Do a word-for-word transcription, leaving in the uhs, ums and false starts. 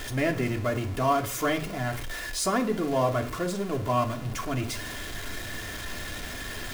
mandated by the Dodd-Frank Act, signed into law by President Obama in twenty ten.